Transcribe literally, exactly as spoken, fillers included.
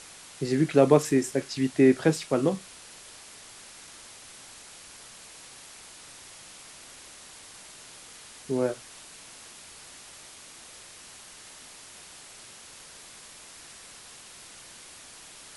Et j'ai vu que là-bas, c'est c'est l'activité principale, non? Ouais.